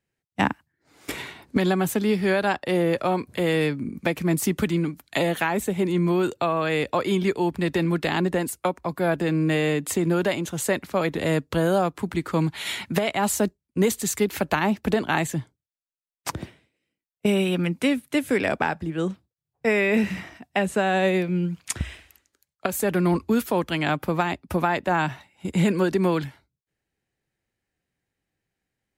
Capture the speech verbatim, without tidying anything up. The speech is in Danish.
Ja. Men lad mig så lige høre dig øh, om, øh, hvad kan man sige, på din øh, rejse hen imod og, øh, og egentlig åbne den moderne dans op og gøre den øh, til noget, der er interessant for et øh, bredere publikum. Hvad er så næste skridt for dig på den rejse? Øh, jamen, det, det føler jeg jo bare at blive ved. Øh, altså... Øh... Og ser du nogle udfordringer på vej, på vej der hen mod det mål?